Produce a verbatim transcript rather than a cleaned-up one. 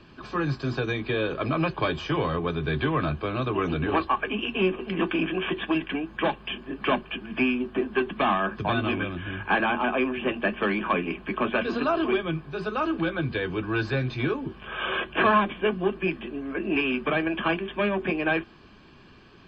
For instance, I think, uh, I'm, I'm not quite sure whether they do or not, but I know they were in the news. Well, uh, even, look, even Fitzwilton dropped dropped the the, the, the bar the on women, on women yeah. and I, I resent that very highly, because that there's a lot of women. There's a lot of women, Dave, would resent you. Perhaps there would be, Neil, but I'm entitled to my opinion. I've